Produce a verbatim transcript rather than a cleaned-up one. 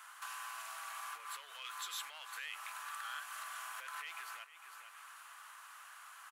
Well, it's, oh, it's a small tank. Huh? That tank is not... Tank is not